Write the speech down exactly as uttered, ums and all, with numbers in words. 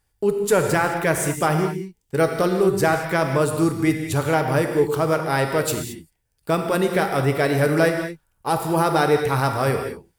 उच्च जातका सिपाही र तल्लो जातका मजदुर बीच झगडा भएको खबर आएपछि कम्पनीका अधिकारीहरूलाई अफवाहबारे थाहा भयो।